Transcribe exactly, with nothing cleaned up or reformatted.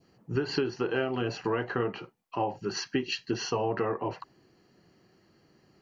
This is the earliest record of the speech disorder of